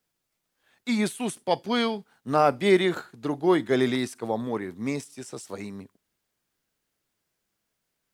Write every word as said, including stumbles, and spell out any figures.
И Иисус поплыл на берег другой Галилейского моря вместе со своими